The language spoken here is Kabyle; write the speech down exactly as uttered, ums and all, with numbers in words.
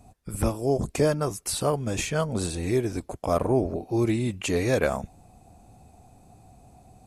Beɣɣuɣ kan ad ṭṭseɣ maca zzhir deg uqerru ur yi-yeǧǧa ara.